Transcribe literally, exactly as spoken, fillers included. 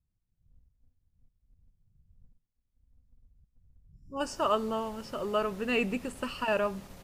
ما شاء الله، ما شاء الله، ربنا يديك الصحة يا رب.